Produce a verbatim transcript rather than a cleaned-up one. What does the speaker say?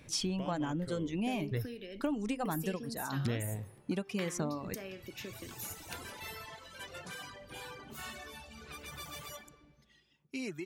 지인과 나누던 중에 네. 그럼 우리가 만들어보자. 네. 이렇게 해서 이